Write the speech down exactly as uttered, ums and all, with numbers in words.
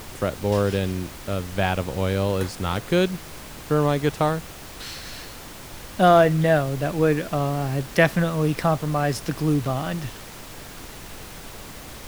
fretboard and a vat of oil is not good for my guitar? Uh, no, that would uh, definitely compromise the glue bond.